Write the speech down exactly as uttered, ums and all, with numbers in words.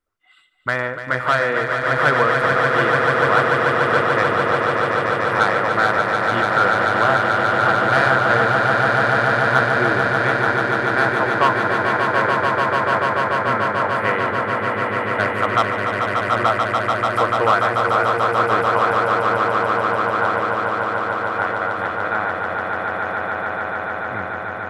ไม่ไม่ค่อยไม่ค่อยเวิร์กสักทีแต่ว่าเป็นถ่ายออกมาแบบทีเกิดหรือว่าหันหน้าไปทางอื่นไม่หันหน้าเข้ากล้องโอเคแต่สำหรับสำหรับส่วนตัวนะถ่ายแบบไหนก็ได้